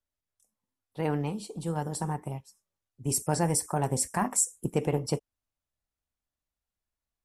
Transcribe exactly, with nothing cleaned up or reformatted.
Reuneix jugadors amateurs, disposa d'escola d'escacs i té per objectiu